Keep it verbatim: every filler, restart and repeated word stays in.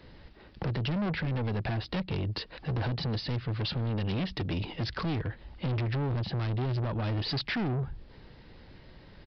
But the general trend over the past decades, that the Hudson is safer for swimming than it used to be, is clear. Andrew Drew has some ideas about why this is true.